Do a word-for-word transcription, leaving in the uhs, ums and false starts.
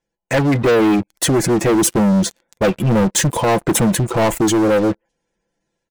every day, two or three tablespoons, like, you know, two coffee, between two coffees or whatever.